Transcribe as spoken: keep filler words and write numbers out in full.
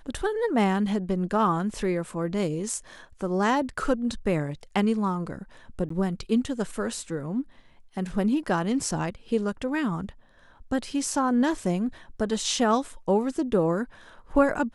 But when the man had been gone three or four days, the lad couldn't bear it any longer, but went into the first room, and when he got inside he looked around. But he saw nothing but a shelf over the door where a